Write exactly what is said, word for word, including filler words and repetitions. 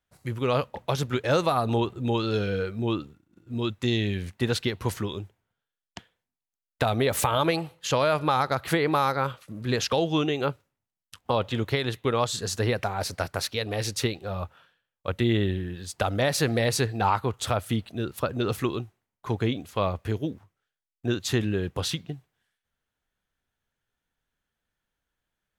vi begynder også at blive advaret mod, mod, øh, mod, mod det, det, der sker på floden. Der er mere farming, sojamarker, kvægmarker, flere skovrydninger, og de lokale begynder også, altså der her, der, altså, der, der sker en masse ting, og, og det, der er masse, masse narkotrafik ned, fra, ned ad floden. Kokain fra Peru ned til øh, Brasilien.